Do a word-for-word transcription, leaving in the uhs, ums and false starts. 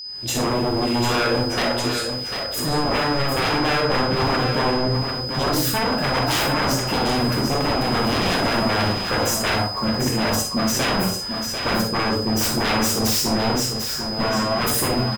Join we join practice flow by useful and fast getting to the beginning and my first step completely lost myself. That's both these words of souls,